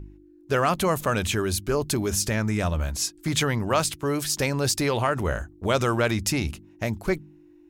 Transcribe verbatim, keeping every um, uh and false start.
Their outdoor furniture is built to withstand the elements, featuring rust-proof stainless steel hardware, weather-ready teak, and quick